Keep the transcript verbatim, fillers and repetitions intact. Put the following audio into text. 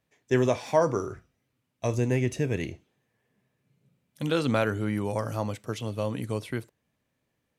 They were the harbor of the negativity. And it doesn't matter who you are, how much personal development you go through.